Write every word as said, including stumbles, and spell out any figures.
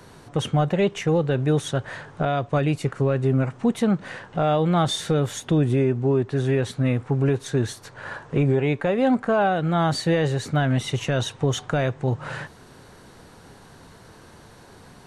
Посмотреть, чего добился э, политик Владимир Путин. Э, у нас в студии будет известный публицист Игорь Яковенко. На связи с нами сейчас по скайпу